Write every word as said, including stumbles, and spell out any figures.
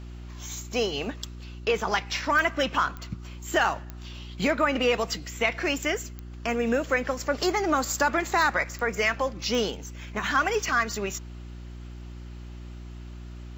steam is electronically pumped. So you're going to be able to set creases and remove wrinkles from even the most stubborn fabrics, for example, jeans. Now, how many times do we